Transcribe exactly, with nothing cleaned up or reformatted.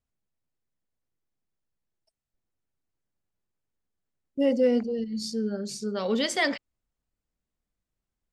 对对对，是的，是的，我觉得现在。